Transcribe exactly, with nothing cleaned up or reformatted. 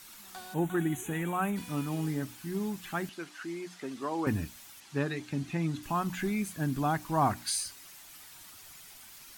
Overly saline, and only a few types of trees can grow in it. That it contains palm trees and black rocks.